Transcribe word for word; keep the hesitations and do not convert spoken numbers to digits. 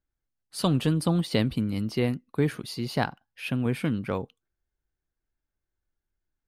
宋真宗咸平年间归属西夏，升为顺州。